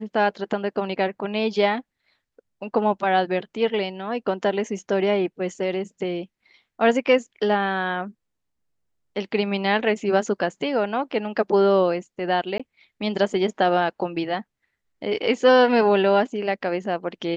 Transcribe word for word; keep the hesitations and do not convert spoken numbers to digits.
estaba tratando de comunicar con ella como para advertirle, ¿no? Y contarle su historia y pues ser este, ahora sí que es la, el criminal reciba su castigo, ¿no? Que nunca pudo este darle mientras ella estaba con vida. Eh, Eso me voló así la cabeza porque